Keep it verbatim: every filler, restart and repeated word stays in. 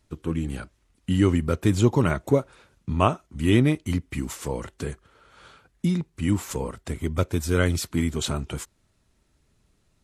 Sottolinea: io vi battezzo con acqua, ma viene il più forte. Il più forte che battezzerà in Spirito Santo e